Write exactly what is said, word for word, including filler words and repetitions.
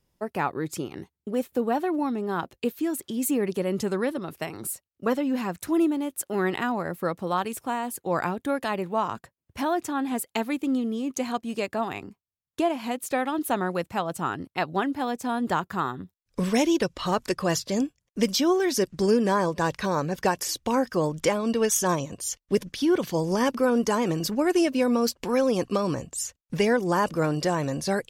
workout routine. With the weather warming up, it feels easier to get into the rhythm of things. Whether you have twenty minutes or an hour for a Pilates class or outdoor guided walk, Peloton has everything you need to help you get going. Get a head start on summer with Peloton at one peloton dot com. Ready to pop the question? The jewelers at Blue Nile dot com have got sparkle down to a science with beautiful lab-grown diamonds worthy of your most brilliant moments. Their lab-grown diamonds are